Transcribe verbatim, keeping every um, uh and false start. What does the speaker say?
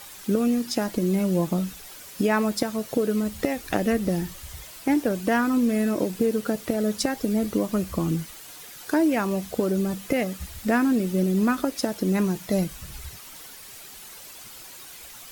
lunyo chatine woko. Yamo chako kodo matek adada. Ento dano meno obedo ka telo chatine dwoko ikono. Ka yamo kodo matek, dano ni bene mako chatine matek.